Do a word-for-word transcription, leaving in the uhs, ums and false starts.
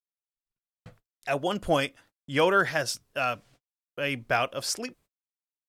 At one point, Yoder has uh, a bout of sleep